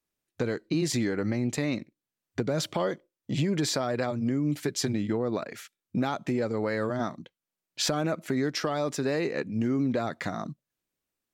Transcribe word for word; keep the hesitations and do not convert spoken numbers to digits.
that are easier to maintain. The best part? You decide how Noom fits into your life, not the other way around. Sign up for your trial today at Noom dot com.